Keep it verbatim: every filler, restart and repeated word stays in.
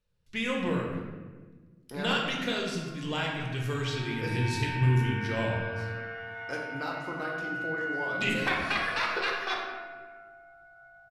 Spielberg. Yeah. Not because of the lack of diversity in his hit movie Jaws. Uh, not for nineteen forty-one.